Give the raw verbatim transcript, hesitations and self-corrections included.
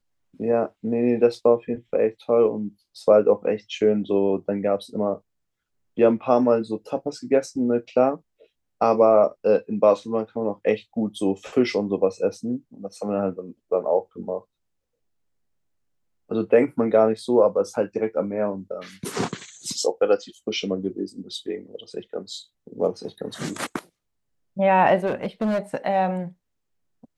Ja, nee, nee, das war auf jeden Fall echt toll und es war halt auch echt schön. So, dann gab es immer, wir haben ein paar Mal so Tapas gegessen, ne, klar. Aber äh, in Barcelona kann man auch echt gut so Fisch und sowas essen. Und das haben wir halt dann, dann auch gemacht. Also denkt man gar nicht so, aber es ist halt direkt am Meer und dann ist es auch relativ frisch immer gewesen. Deswegen war das echt ganz, war das echt ganz gut. Ja, also ich bin jetzt ähm,